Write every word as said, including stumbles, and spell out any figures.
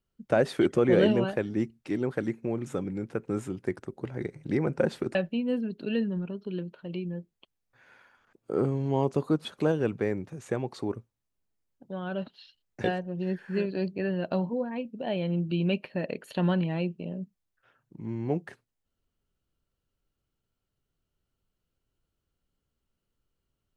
انت عايش في ايطاليا، ايه والله اللي هو مخليك ايه اللي مخليك ملزم ان انت تنزل تيك توك والحاجات؟ ليه ما انت عايش في ايطاليا؟ في ناس بتقول ان مراته اللي بتخليه ينزل. أه، ما اعتقد، شكلها غلبان، تحسيها مكسورة. ما اعرفش، مش عارفه، في ناس كتير بتقول كده، او هو عادي بقى يعني بيميك اكسترا ماني عادي يعني. ممكن.